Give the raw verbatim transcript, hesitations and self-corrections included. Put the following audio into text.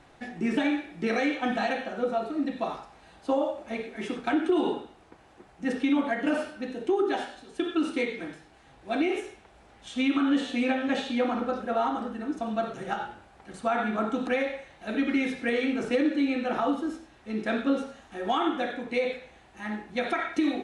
design, derive and direct others also in the past. So I, I should conclude this keynote address with two just simple statements. One is Shriman Sriranga Shriyam Anubhadravam Anudinam Sambardhaya. That's what we want to pray. Everybody is praying the same thing in their houses, in temples. I want that to take an effective